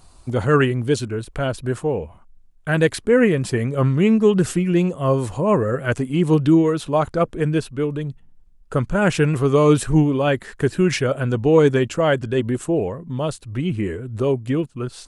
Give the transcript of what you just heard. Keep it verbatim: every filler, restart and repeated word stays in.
The hurrying visitors passed before, and experiencing a mingled feeling of horror at the evildoers locked up in this building, compassion for those who, like Katusha and the boy they tried the day before, must be here, though guiltless,